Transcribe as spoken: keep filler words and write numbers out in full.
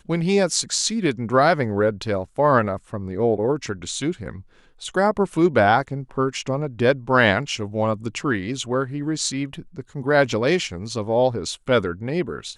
When he had succeeded in driving Redtail far enough from the old orchard to suit him, Scrapper flew back and perched on a dead branch of one of the trees, where he received the congratulations of all his feathered neighbors.